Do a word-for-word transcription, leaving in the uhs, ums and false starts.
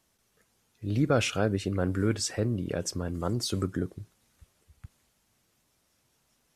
Lieber schreibe ich in mein blödes Handy, als meinen Mann zu beglücken.